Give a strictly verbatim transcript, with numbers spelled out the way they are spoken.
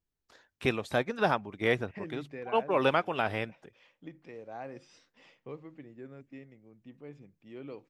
Que lo saquen de las hamburguesas, porque eso es puro Literal, problema con la gente. literal, es, esos pepinillos no tienen ningún tipo de sentido, lo